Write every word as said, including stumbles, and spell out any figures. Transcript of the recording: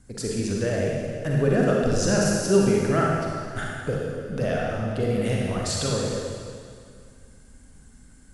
Six cookies a day, and whatever possessed Sylvia Grant. But there, I'm getting ahead of my story.